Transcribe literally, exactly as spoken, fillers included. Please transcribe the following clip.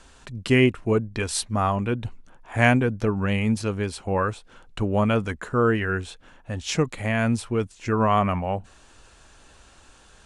Gatewood dismounted, handed the reins of his horse to one of the couriers, and shook hands with Geronimo.